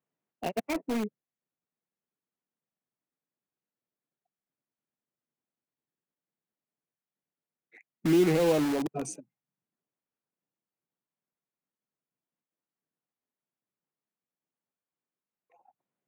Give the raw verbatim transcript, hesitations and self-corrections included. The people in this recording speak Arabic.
Exactly. مين هو الممثل؟